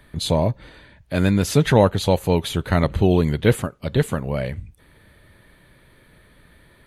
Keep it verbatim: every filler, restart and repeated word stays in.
Arkansas, and then the Central Arkansas folks are kind of pulling the different a different way.